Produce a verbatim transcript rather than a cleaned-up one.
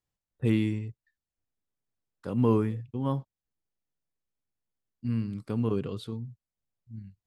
Thì cỡ mười đúng hông? Ừm, cỡ mười đổ xuống. Ừm.